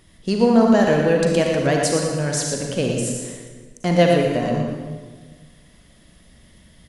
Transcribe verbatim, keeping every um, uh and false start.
He will know better where to get the right sort of nurse for the case, and everything.